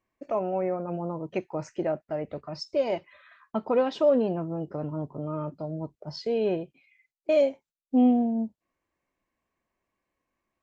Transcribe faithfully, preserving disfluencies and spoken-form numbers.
と思うようなものが結構好きだったりとかして、あ、これは商人の文化なのかなと思ったし、で、うん、